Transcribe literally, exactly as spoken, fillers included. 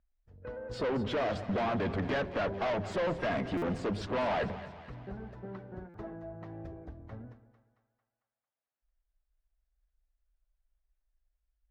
So just wanted to get that out, so thank you and subscribe.